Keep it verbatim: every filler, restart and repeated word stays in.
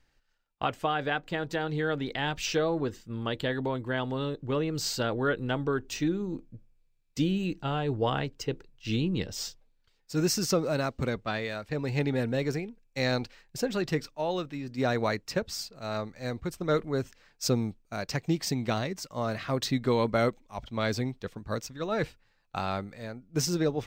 Hot five app countdown here on the App Show with Mike Agerbo and Graham Williams. Uh, we're at number two, D I Y Tip Genius. So this is some, an app put out by uh, Family Handyman Magazine, and essentially takes all of these D I Y tips um, and puts them out with some uh, techniques and guides on how to go about optimizing different parts of your life. Um, and this is available